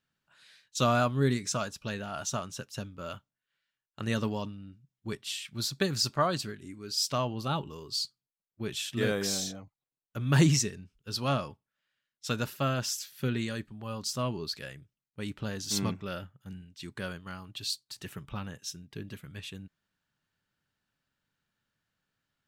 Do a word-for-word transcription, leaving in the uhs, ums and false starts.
So I'm really excited to play that. It's out in September. And the other one, which was a bit of a surprise really, was Star Wars Outlaws, which looks yeah, yeah, yeah. amazing as well. So the first fully open world Star Wars game where you play as a smuggler mm. and you're going around just to different planets and doing different missions.